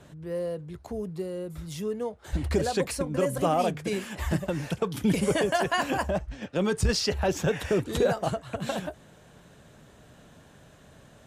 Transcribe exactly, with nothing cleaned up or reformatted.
بالكود بالجونو لا بوكس انجليز غير يدين نضربني غير ما تمشي حسد لا